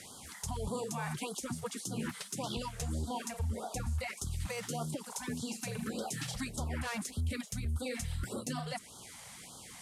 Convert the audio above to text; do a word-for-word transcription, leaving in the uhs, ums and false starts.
Whole hood wide, can't trust what you see. Front no boots, won't never break out stacks. Fed love, take the time, keys, fade real. Streets over ninety, chemistry clear. Hood no left.